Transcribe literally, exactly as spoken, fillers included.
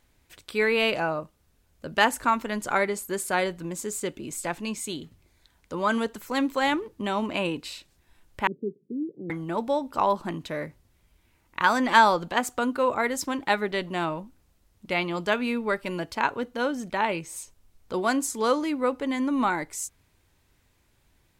Kyrie O. The best confidence artist this side of the Mississippi, Stephanie C. The one with the flim flam, Gnome H. Patrick C. Our noble gull hunter. Alan L. The best bunko artist one ever did know. Daniel W. Working the tat with those dice. The one slowly roping in the marks.